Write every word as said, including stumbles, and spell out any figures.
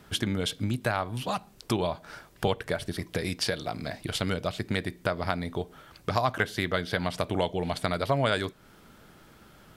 myös mitä vattua podcasti sitten itsellämme, jossa me taas sitten mietitään vähän, niin kuin, vähän aggressiivisemmasta tulokulmasta näitä samoja juttuja.